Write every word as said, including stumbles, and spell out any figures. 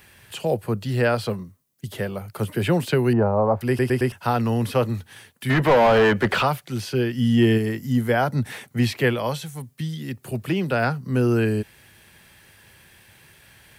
tror på de her, som vi kalder konspirationsteorier, og i hvert fald ikke, ikke har nogen sådan dybere øh, bekræftelse i, øh, i verden. Vi skal også forbi et problem, der er med... Øh